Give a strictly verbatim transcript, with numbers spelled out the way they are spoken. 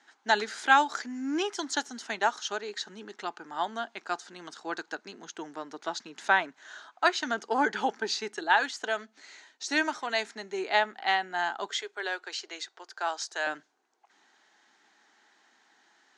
Nou, lieve vrouw, geniet ontzettend van je dag. Sorry, ik zal niet meer klappen in mijn handen. Ik had van iemand gehoord dat ik dat niet moest doen, want dat was niet fijn. Als je met oordoppen zit te luisteren, stuur me gewoon even een D M. En uh, ook superleuk als je deze podcast... Uh,